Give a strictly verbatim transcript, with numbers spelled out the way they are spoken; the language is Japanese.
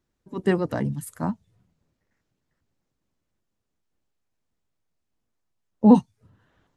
残ってることありますか？お、